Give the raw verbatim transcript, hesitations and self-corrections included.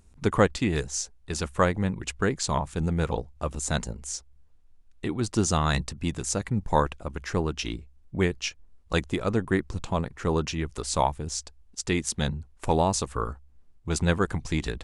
The Critias is a fragment which breaks off in the middle of a sentence. It was designed to be the second part of a trilogy which, like the other great Platonic trilogy of the sophist, statesman, philosopher, was never completed.